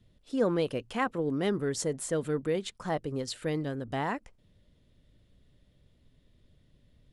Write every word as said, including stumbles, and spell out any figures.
"He'll make a capital member," said Silverbridge, clapping his friend on the back.